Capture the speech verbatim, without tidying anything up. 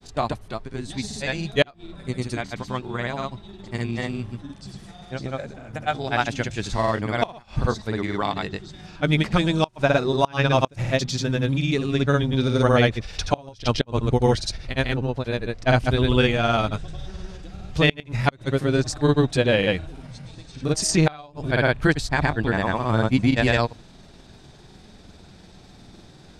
stuffed up, as we say, yep. into that front rail, and then, you know, that last jump is hard, no matter how perfectly you ride it. I mean, coming off that line off the hedges and then immediately turning to the right, tall jump on the course, Animal Planet definitely uh, playing havoc for this group today. Let's see how uh, Chris Carpenter now, uh, V D L.